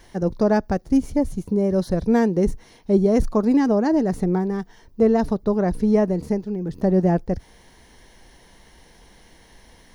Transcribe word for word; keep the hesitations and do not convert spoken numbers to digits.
La doctora Patricia Cisneros Hernández, ella es coordinadora de la Semana de la Fotografía del Centro Universitario de Arte.